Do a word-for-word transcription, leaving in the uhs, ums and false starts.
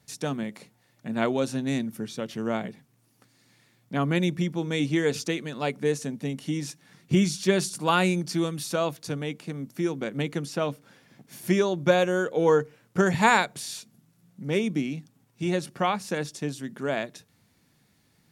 stomach, and I wasn't in for such a ride. Now, many people may hear a statement like this and think he's he's just lying to himself to make him feel better, make himself feel better, or perhaps, maybe, he has processed his regret